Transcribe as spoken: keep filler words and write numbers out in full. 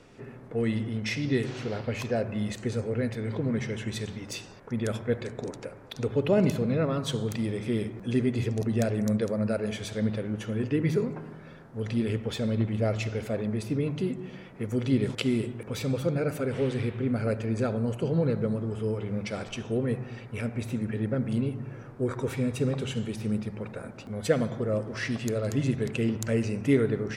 poi incide sulla capacità di spesa corrente del comune, cioè sui servizi, quindi la coperta è corta. Dopo otto anni torna in avanzo vuol dire che le vendite immobiliari non devono andare necessariamente alla riduzione del debito, vuol dire che possiamo indebitarci per fare investimenti e vuol dire che possiamo tornare a fare cose che prima caratterizzavano il nostro comune e abbiamo dovuto rinunciarci, come i campi estivi per i bambini o il cofinanziamento su investimenti importanti. Non siamo ancora usciti dalla crisi perché il paese intero deve uscire.